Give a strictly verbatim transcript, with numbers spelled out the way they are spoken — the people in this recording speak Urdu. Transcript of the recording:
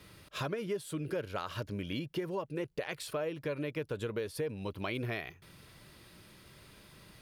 ہمیں یہ سن کر راحت ملی کہ وہ اپنے ٹیکس فائل کرنے کے تجربے سے مطمئن ہیں۔